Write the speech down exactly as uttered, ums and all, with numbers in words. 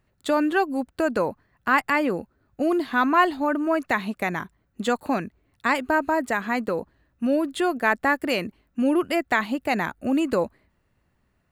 ᱪᱚᱱᱫᱨᱚᱜᱩᱯᱛᱚ ᱫᱚ ᱟᱡ ᱟᱭᱳ ᱩᱱ ᱦᱟᱢᱟᱞ ᱦᱚᱲᱢᱚᱭ ᱛᱟᱦᱮᱸ ᱠᱟᱱᱟ ᱡᱚᱠᱷᱚᱱ ᱟᱡ ᱵᱟᱵᱟ ᱡᱟᱦᱟᱸᱭ ᱫᱚ ᱢᱳᱨᱡᱚ ᱜᱟᱸᱛᱟᱠ ᱨᱮᱱ ᱢᱩᱲᱩᱛ ᱮ ᱛᱟᱦᱮᱸ ᱠᱟᱱᱟ ᱩᱱᱤ ᱫᱚ